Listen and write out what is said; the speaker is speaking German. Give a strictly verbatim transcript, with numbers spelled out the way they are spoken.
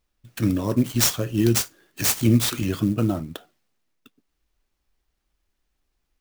im Norden Israels ist ihm zu Ehren benannt.